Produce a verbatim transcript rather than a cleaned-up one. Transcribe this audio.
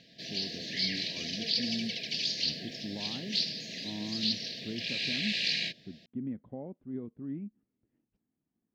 that you are listening. Uh, it's live on Grace F M. So give me a call, three oh three,